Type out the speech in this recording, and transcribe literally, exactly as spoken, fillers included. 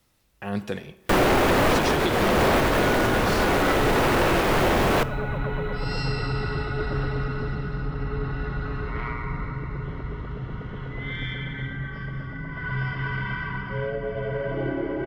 Anthony.